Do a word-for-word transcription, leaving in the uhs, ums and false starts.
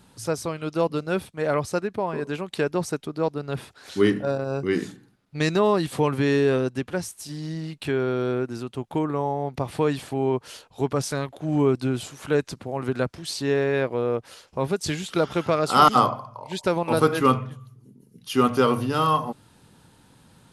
ça sent une odeur de neuf, mais alors ça dépend, hein, il y a des gens qui adorent cette odeur de neuf. Oui, Euh, oui. mais non, il faut enlever euh, des plastiques, euh, des autocollants. Parfois, il faut repasser un coup euh, de soufflette pour enlever de la poussière. euh. En fait, c'est juste la préparation, juste, Ah, juste avant de en la fait, tu, mettre. in- tu interviens